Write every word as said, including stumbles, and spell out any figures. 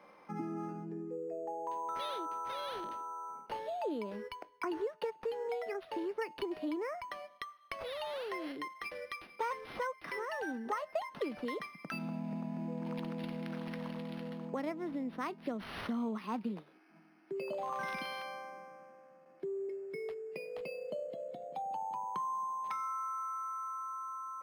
Hey, are you gifting me your favorite container? Hey, that's so kind. Why, thank you, Teeth. Whatever's inside feels so heavy.